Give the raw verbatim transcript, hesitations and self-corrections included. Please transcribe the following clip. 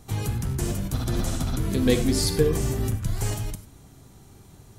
You make me spin.